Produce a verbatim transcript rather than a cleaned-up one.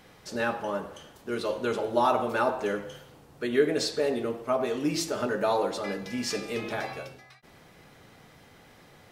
Snap-on, there's a, there's a lot of them out there, but you're going to spend, you know, probably at least a hundred dollars on a decent impact gun.